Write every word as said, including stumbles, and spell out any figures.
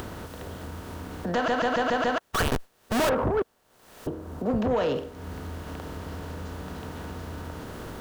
Давай, давай, давай, давай. Мой хуй в убой.